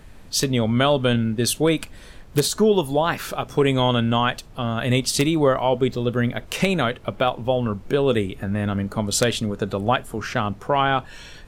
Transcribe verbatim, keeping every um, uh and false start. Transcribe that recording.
Sydney or Melbourne this week, the School of Life are putting on a night uh, in each city where I'll be delivering a keynote about vulnerability. And then I'm in conversation with the delightful Sian Pryor